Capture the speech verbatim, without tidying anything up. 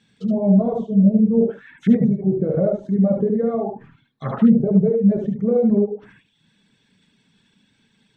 no nosso mundo físico, terrestre e material, aqui também nesse plano.